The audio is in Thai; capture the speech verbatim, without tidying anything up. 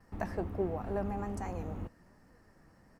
แต่คือกลัวเริ่มไม่มั่นใจไงมึง